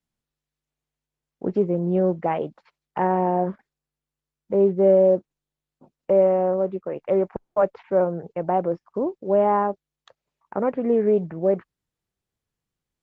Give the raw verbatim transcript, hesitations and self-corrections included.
which is a new guide. Uh, there's a, a what do you call it? A report from a Bible school where I'll not really read word